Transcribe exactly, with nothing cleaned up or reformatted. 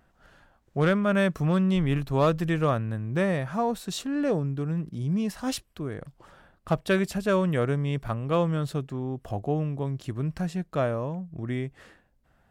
오랜만에 부모님 일 도와드리러 왔는데 하우스 실내 온도는 이미 사십 도예요. 갑자기 찾아온 여름이 반가우면서도 버거운 건 기분 탓일까요? 우리